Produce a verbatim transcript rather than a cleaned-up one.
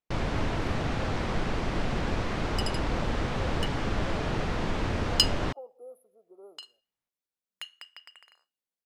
Contexto de igreja.